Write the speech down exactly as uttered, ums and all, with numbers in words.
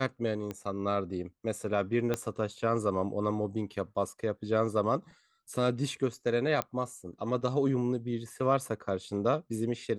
yöneltmeyen insanlar diyeyim. Mesela birine sataşacağın zaman, ona mobbing yap, baskı yapacağın zaman sana diş gösterene yapmazsın. Ama daha uyumlu birisi varsa karşında bizim iş